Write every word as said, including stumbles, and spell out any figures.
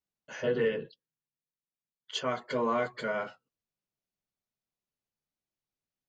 hit it, Chakalaka.